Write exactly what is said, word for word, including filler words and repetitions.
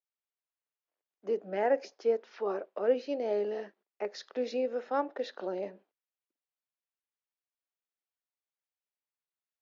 Dit merk stiet foar orizginele, ekskluzive famkeskleuren.